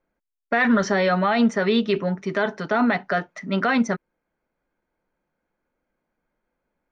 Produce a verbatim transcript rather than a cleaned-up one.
Pärnu sai oma ainsa viigipunkti Tartu Tammekalt ning ainsa